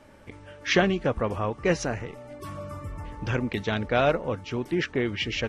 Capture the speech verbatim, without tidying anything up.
शनि का प्रभाव कैसा है? धर्म के जानकार और ज्योतिष के विशेषज्ञ